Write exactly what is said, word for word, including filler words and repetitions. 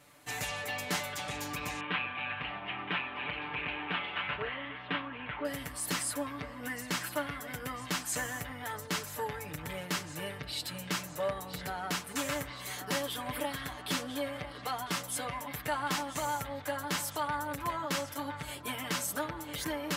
Questo słomy falą ocean, twój nie mieści, bo na dnie leżą wraki nieba, co w kawałkach spadło tu nieznośnej